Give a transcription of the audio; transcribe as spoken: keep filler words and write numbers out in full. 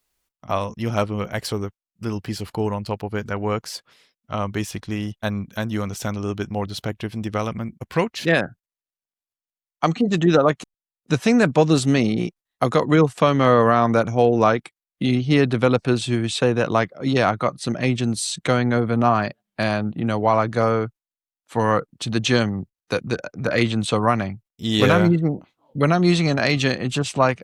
I'll, you have an extra little piece of code on top of it that works uh, basically, and, and you understand a little bit more the spec-driven development approach. Yeah. I'm keen to do that. Like the thing that bothers me, I've got real FOMO around that whole, like you hear developers who say that like, oh, yeah, I got some agents going overnight and, you know, while I go for to the gym that the, the agents are running. Yeah. When I'm using, when I'm using an agent, it's just like,